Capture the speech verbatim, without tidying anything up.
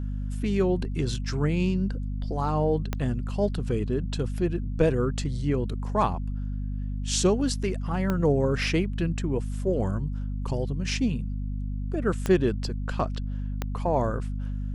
field is drained, plowed, and cultivated to fit it better to yield a crop, so is the iron ore shaped into a form called a machine, better fitted to cut, carve,